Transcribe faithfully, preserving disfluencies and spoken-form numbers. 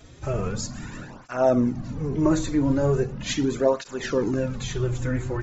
pose. Um, most of you will know that she was relatively short-lived. She lived thirty-four